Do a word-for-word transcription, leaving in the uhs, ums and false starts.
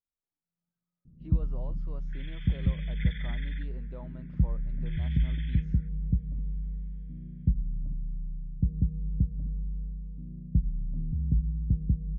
He was also a senior fellow at the Carnegie Endowment for International Peace.